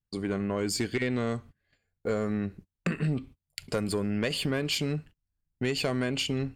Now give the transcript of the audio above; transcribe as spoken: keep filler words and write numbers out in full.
so wieder eine neue Sirene. Ähm, dann so ein Mech-Menschen, Mecha-Menschen,